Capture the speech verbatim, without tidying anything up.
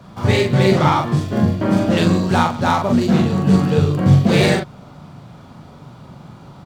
Bibbly hop, loo lop, lop, a bibbly loo loo loo.